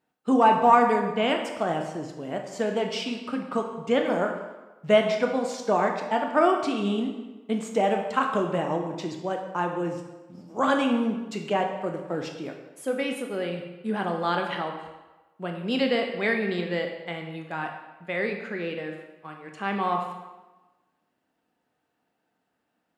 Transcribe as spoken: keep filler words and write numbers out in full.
who I bartered dance classes with so that she could cook dinner, vegetable, starch, and a protein instead of Taco Bell, which is what I was running to get for the first year. So basically, you had a lot of help when you needed it, where you needed it, and you got very creative on your time off